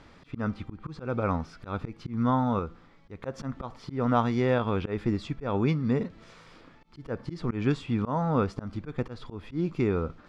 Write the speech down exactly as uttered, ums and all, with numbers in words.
filer un petit coup de pouce à la balance. Car effectivement, euh, il y a quatre cinq parties en arrière, euh, j'avais fait des super wins, mais petit à petit sur les jeux suivants, euh, c'était un petit peu catastrophique et euh,